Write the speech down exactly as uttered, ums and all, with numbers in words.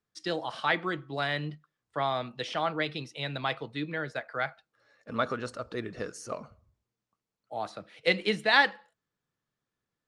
still a hybrid blend from the Sean rankings and the Michael Dubner. Is that correct? And Michael just updated his, so. Awesome. And is that,